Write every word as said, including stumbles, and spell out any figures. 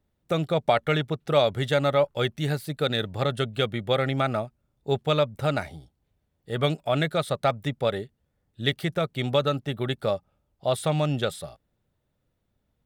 ମହାଦତ୍ତଙ୍କ ପାଟଳୀପୁତ୍ର ଅଭିଯାନର ଐତିହାସିକ ନିର୍ଭରଯୋଗ୍ୟ ବିବରଣୀମାନ ଉପଲବ୍ଧ ନାହିଁ ଏବଂ ଅନେକ ଶତାବ୍ଦୀ ପରେ ଲିଖିତ କିମ୍ବଦନ୍ତୀଗୁଡ଼ିକ ଅସମଞ୍ଜସ ।